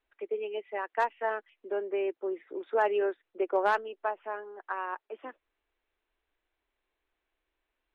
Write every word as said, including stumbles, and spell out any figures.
que teñen esa casa donde pois usuarios de Kogami pasan a esa